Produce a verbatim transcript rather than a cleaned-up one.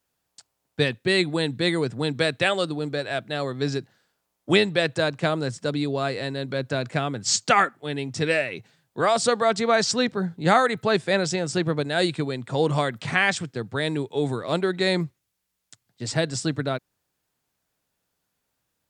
Bet big, win bigger with WynnBET. Download the WynnBET app now or visit win bet dot com. That's W Y N N bet dot com and start winning today. We're also brought to you by Sleeper. You already play fantasy on Sleeper, but now you can win cold hard cash with their brand new over under game. Just head to sleeper dot com.